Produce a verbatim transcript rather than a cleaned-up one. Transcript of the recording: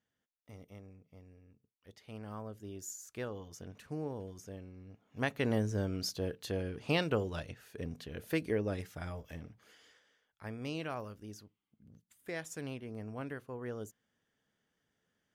and, and, and attain all of these skills and tools and mechanisms to, to handle life and to figure life out. And I made all of these fascinating and wonderful realizations.